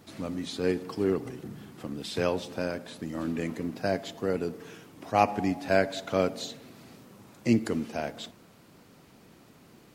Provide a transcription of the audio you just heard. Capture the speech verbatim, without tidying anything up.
Let me say it clearly. From the sales tax, the earned income tax credit, property tax cuts, income tax